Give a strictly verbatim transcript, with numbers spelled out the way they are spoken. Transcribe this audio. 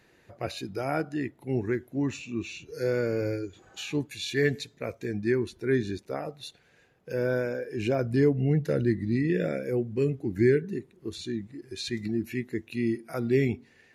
capacidade, com recursos é, suficientes para atender os três estados, é, já deu muita alegria. É o Banco Verde, significa que, além